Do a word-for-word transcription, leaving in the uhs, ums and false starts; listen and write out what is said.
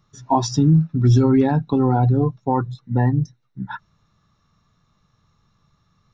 Austin, Brazoria, Colorado, Fort Bend,